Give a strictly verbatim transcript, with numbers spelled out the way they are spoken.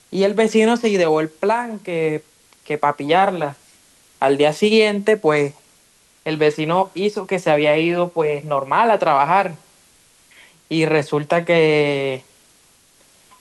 y el vecino se ideó el plan que, que para pillarla. Al día siguiente, pues, el vecino hizo que se había ido, pues, normal a trabajar. Y resulta que